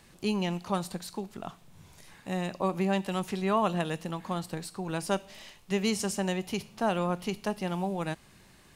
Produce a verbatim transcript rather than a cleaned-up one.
ingen konsthögskola. Eh, och vi har inte någon filial heller till någon konsthögskola. Så att det visar sig när vi tittar och har tittat genom åren